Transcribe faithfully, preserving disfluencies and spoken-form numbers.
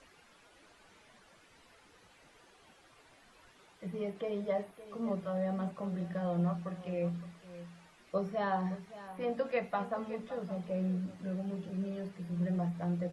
Sí, es que ahí ya es como todavía más complicado, ¿no? Porque, o sea, siento que pasa mucho, o sea, que hay luego muchos niños que sufren bastante